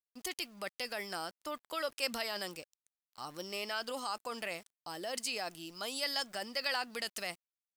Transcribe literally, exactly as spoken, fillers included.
Synthetic ಬಟ್ಟೆಗಳ್ನ ತೊಟ್ಕೊಳ್ಳೋಕೆ ಭಯ ನಂಗೆ. ಅವನ್ನೇನಾದ್ರೂ ಹಾಕೊಂಡ್ರೆ ಅಲರ್ಜಿಯಾಗಿ ಮೈಯೆಲ್ಲ ಗಂದೆಗಳಾಗ್ಬಿಡತ್ವೆ.